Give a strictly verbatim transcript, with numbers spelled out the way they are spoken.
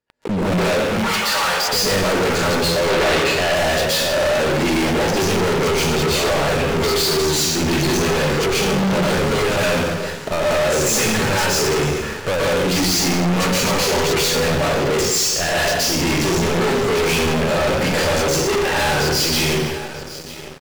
Stand by the times I would like at uh, the Walt Disney World version of this ride versus the Disneyland version. Uh, they have uh, the same capacity, but you see much, much larger standby waits at the Disney World version uh, because it has a C G